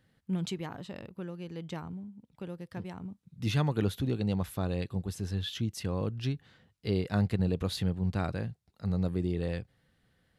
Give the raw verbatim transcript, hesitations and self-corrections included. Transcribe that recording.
non ci piace quello che leggiamo, quello che capiamo. Diciamo che lo studio che andiamo a fare con questo esercizio oggi e anche nelle prossime puntate, andando a vedere